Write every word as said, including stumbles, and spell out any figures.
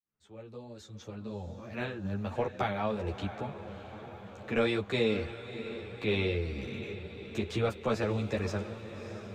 Sueldo es un sueldo, era el, el mejor pagado del equipo. Creo yo que, que, que Chivas puede ser algo interesante.